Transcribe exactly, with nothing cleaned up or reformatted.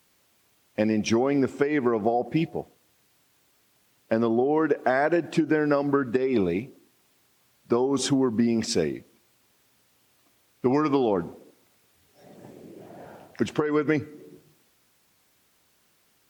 and enjoying the favor of all people. And the Lord added to their number daily those who were being saved. The word of the Lord. Would you pray with me?